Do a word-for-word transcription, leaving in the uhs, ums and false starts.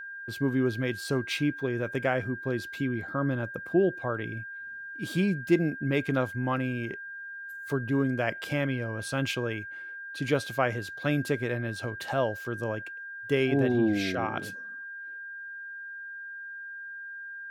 this movie was made so cheaply that the guy who plays Pee Wee Herman at the pool party, he didn't make enough money for doing that cameo essentially to justify his plane ticket and his hotel for the like day Ooh. that he shot.